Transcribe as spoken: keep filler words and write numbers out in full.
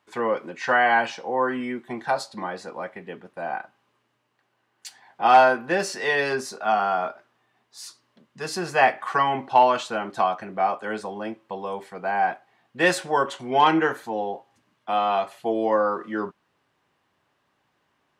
throw it in the trash, or you can customize it like I did with that. Uh, this is uh, this is that chrome polish that I'm talking about. There is a link below for that. This works wonderful uh, for your